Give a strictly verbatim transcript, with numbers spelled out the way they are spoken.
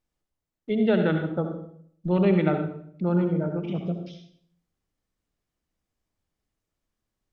in general मतलब दोनों ही मिला दो, दोनों ही मिला दो मतलब